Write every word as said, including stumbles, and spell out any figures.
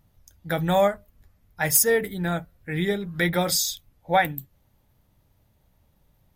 "Guv'nor," I said in a real beggar's whine.